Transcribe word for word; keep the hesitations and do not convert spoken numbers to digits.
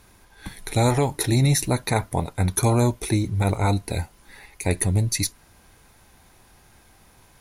Klaro klinis la kapon ankoraŭ pli malalte kaj komencis